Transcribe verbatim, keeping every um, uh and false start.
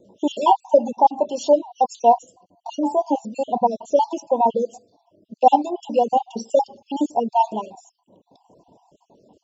He adds that the competition at Stress Council has been about service providers banding together to set fees and guidelines.